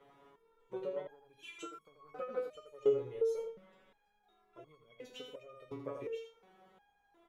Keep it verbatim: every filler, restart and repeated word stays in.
bo to mogło być przetworzone, to jest przetworzone mięso. A nie wiem, jak jest przetworzone, to był papież.